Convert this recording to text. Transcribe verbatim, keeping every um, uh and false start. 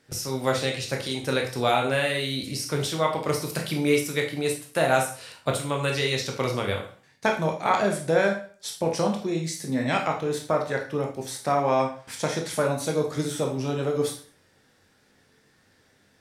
Są właśnie jakieś takie intelektualne i, i skończyła po prostu w takim miejscu, w jakim jest teraz, o czym mam nadzieję jeszcze porozmawiamy. Tak, no A F D z początku jej istnienia, a to jest partia, która powstała w czasie trwającego kryzysu oburzeniowego w